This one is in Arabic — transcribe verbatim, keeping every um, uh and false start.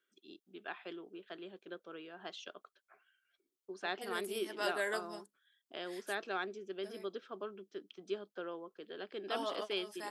دقيق بيبقى حلو، بيخلّيها كده طريّة هشة أكتر. طب وساعات لو حلوة دي، عندي هابقى لأ أجرّبها. آه، آآ وساعات لو عندي زبادي تمام. باضيفها برضه بت بتدّيها الطراوة كده، لكن ده مش آه، آه، أساسي لأ.